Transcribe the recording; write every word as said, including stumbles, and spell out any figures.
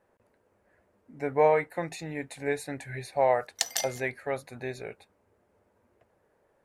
The boy continued to listen to his heart as they crossed the desert.